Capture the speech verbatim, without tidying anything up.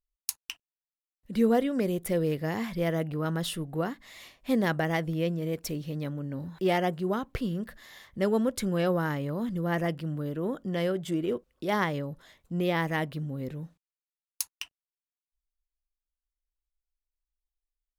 Riũa riumĩrĩte wega rĩa rangi wa macungwa, hena mbarathi yenyerete ihenya mũno ya rangi wa pink, naguo mũting'oe wayo nĩ wa rangi mwerũ, nayo njuĩrĩ yayo nĩ ya rangi mwerũ.